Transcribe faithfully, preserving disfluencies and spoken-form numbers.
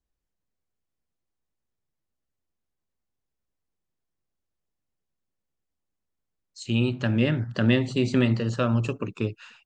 Sí, también, también sí, sí me interesaba mucho porque